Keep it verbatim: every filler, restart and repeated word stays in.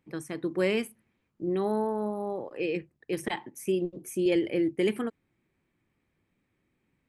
O sea, tú puedes no, eh, o sea, si, si el, el teléfono